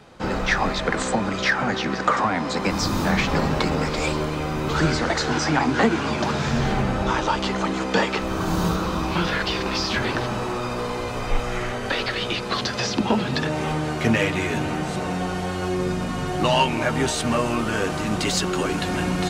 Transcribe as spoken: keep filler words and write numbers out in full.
No choice but to formally charge you with crimes against national dignity. Please, Your Excellency, I'm begging you. I like it when you beg. Mother, give me strength. Make me equal to this moment. Canadians, long have you smoldered in disappointment.